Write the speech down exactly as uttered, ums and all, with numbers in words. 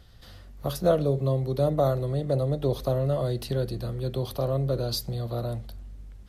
وقتی در لبنان بودم برنامه‌ای به نام دختران آیتی را دیدم یا دختران به دست می‌آورند.